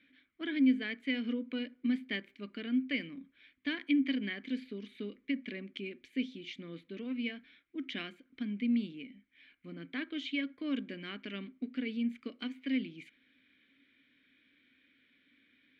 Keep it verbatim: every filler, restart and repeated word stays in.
організація групи «Мистецтво карантину» та інтернет-ресурсу підтримки психічного здоров'я у час пандемії. Вона також є координатором українсько-австралійського